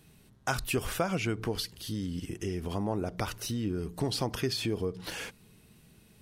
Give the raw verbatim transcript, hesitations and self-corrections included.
Arthur Farge, pour ce qui est vraiment la partie euh, concentrée sur... Euh,